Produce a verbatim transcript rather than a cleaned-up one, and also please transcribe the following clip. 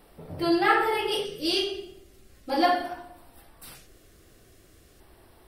तुलना करें कि एक मतलब